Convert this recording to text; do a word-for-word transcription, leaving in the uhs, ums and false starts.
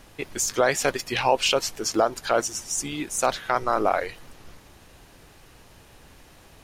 ist gleichzeitig die Hauptstadt des Landkreises Si-Satchanalai.